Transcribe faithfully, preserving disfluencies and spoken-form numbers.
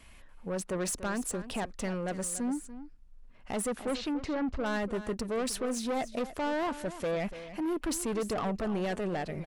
was the response of Captain Levison, as if wishing to imply that the divorce was yet a far-off affair, and he proceeded to open the other letter.